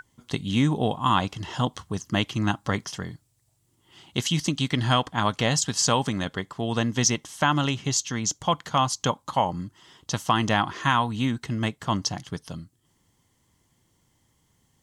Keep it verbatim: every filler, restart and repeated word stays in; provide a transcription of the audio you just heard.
that you or I can help with making that breakthrough. If you think you can help our guests with solving their brick wall, then visit family histories podcast dot com to find out how you can make contact with them.